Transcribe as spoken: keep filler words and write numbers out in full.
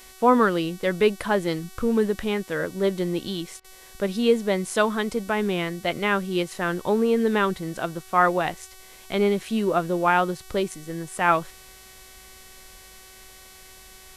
Formerly, their big cousin, Puma the Panther, lived in the east, but he has been so hunted by man that now he is found only in the mountains of the far west, and in a few of the wildest places in the south.